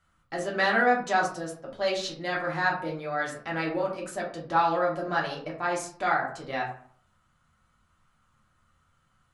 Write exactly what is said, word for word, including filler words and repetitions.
As a matter of justice, the place should never have been yours, and I won't accept a dollar of the money if I starve to death.